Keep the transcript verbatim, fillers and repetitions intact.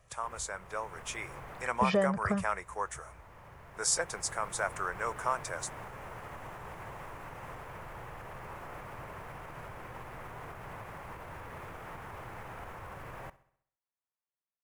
Thomas M. Del Ricci, in a Montgomery Ženka. County courtroom. The sentence comes after a no contest.